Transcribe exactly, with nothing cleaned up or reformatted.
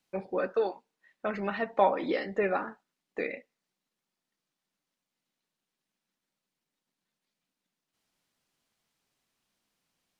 活动，然后什么还保研，对吧？对。